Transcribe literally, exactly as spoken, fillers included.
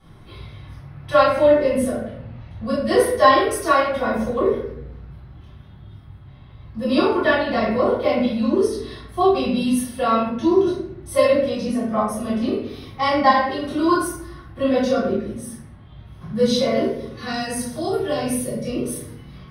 trifold insert. With this time-style trifold, the Neoputani diaper can be used for babies from two to seven kilograms approximately, and that includes premature babies. The shell has four rise settings